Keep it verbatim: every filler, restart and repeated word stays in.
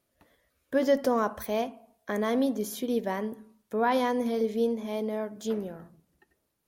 Peu de temps après, un ami de Sullivan, Brian Elvin Hainer junior